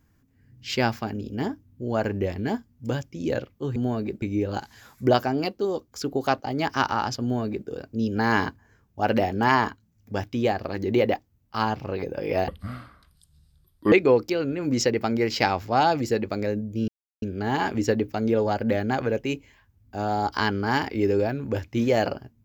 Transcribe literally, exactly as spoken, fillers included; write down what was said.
Syafanina, Wardana, Bahtiar. Oh, semua gitu gila. Belakangnya tuh suku katanya A A semua gitu. Nina, Wardana, Bahtiar. Jadi ada R gitu ya. Tapi gokil, ini bisa dipanggil Syafa, bisa dipanggil Nina, bisa dipanggil Wardana, berarti uh, Ana gitu kan, Bahtiar.